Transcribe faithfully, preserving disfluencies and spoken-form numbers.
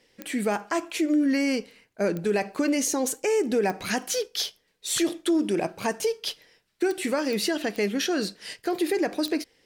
Tu vas accumuler euh, de la connaissance et de la pratique, surtout de la pratique, que tu vas réussir à faire quelque chose. Quand tu fais de la prospection,